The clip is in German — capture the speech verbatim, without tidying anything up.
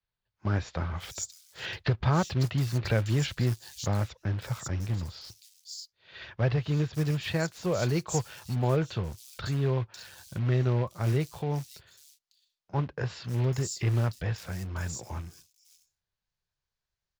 meisterhaft. Gepaart mit diesem Klavierspiel war es einfach ein Genuss. Weiter ging es mit dem Scherzo Allegro Molto, Trio Meno Allegro, und es wurde immer besser in meinen Ohren.